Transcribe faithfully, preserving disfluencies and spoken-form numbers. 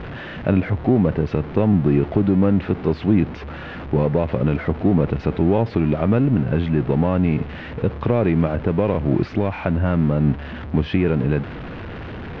أن الحكومة ستمضي قدما في التصويت، وأضاف أن الحكومة ستواصل العمل من أجل ضمان إقرار ما اعتبره إصلاحا هاما، مشيرا إلى